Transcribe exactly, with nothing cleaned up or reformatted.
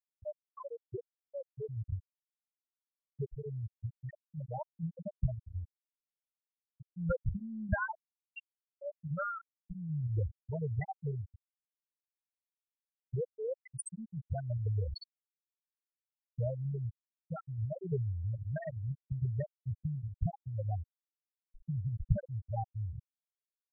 What does that mean? What do you see from this? That means something negative and bad because that's what he's talking about. He's talking about